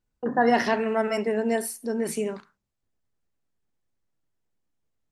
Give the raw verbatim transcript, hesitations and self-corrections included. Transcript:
gusta viajar normalmente? ¿Dónde has, dónde has ido?